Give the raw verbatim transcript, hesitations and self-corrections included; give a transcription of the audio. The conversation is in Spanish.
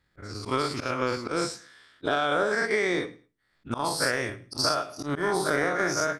Esos juegos quitarlos. Entonces, la verdad es que, no sé, o sea, me gustaría pensar